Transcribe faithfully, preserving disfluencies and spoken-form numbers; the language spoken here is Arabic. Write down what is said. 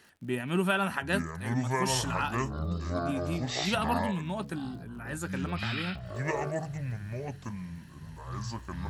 بيعملوا فعلا حاجات ما تخش العقل. دي دي دي بقى برضو من النقط اللي عايز اكلمك عليها دي بقى برضو من النقط اللي عايز اكلمك